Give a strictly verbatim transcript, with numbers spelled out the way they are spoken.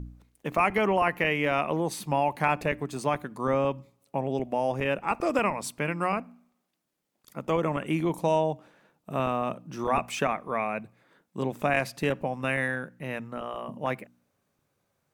If I go to like a, uh, a little small Kitech, which is like a grub on a little ball head, I throw that on a spinning rod. I throw it on an Eagle Claw uh, drop shot rod, little fast tip on there, and uh, like